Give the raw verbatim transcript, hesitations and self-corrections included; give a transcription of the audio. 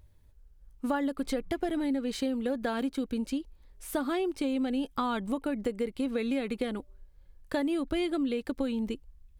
వాళ్లకు చట్టపరమైన విషయంలో దారి చూపించి, సహాయం చేయమని ఆ అడ్వొకేట్ దగ్గరకి వెళ్లి అడిగాను, కానీ ఉపయోగం లేకపోయింది.